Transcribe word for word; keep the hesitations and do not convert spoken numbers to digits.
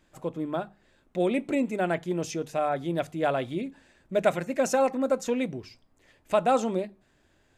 τμήμα, πολύ πριν την ανακοίνωση ότι θα γίνει αυτή η αλλαγή, μεταφερθήκαν σε άλλα τμήματα της Ολύμπους. Φαντάζομαι